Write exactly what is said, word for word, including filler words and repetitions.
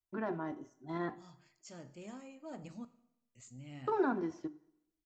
ぐらい前ですね。あ、じゃあ出会いは日本ですね。そうなんですよ。